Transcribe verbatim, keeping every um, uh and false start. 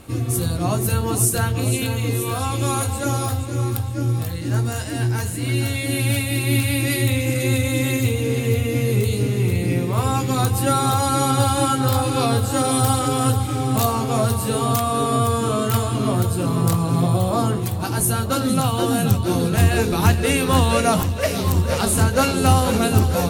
صراط مستقیم آقا جان نبع عظیم آقا جان آقا جان آقا جان آقا جان اسد الله القول بعدني مولا اسد الله القول